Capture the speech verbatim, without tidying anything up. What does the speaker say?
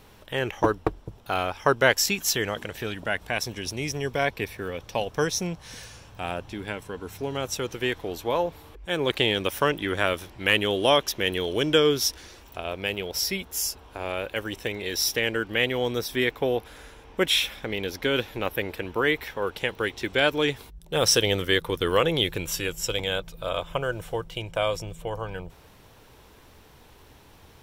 and hard uh, hard back seats, so you're not going to feel your back passenger's knees in your back if you're a tall person. Uh, do have rubber floor mats throughout the vehicle as well. And looking in the front, you have manual locks, manual windows, uh, manual seats. Uh, everything is standard manual in this vehicle, which, I mean, is good. Nothing can break or can't break too badly. Now, sitting in the vehicle they're running, you can see it's sitting at uh, one hundred fourteen thousand four hundred